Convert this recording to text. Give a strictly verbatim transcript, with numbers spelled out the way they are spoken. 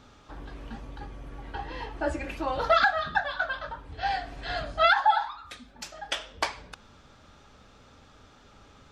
다시 그렇게 먹어.